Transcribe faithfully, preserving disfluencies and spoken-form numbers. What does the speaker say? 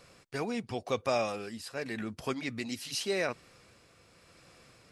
Ben oui, pourquoi pas? euh, Israël est le premier bénéficiaire.